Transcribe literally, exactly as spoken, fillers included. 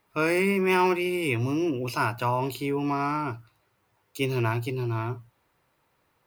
เฮ้ยไม่เอาดิมึงอุตส่าห์จองคิวมากินเถอะนะกินเถอะนะ